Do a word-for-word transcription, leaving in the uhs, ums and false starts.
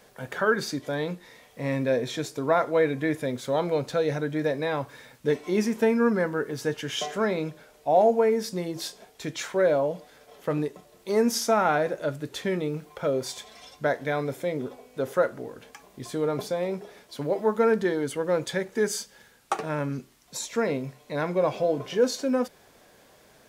a courtesy thing, and uh, it's just the right way to do things. So I'm going to tell you how to do that now. The easy thing to remember is that your string always needs to trail from the inside of the tuning post back down the finger, the fretboard. You see what I'm saying? So what we're going to do is we're going to take this um, string, and I'm going to hold just enough